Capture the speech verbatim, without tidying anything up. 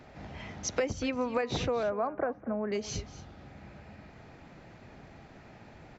Спасибо большое, вам проснулись.